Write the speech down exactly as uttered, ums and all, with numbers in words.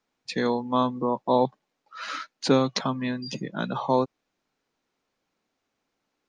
active member of the community and hosts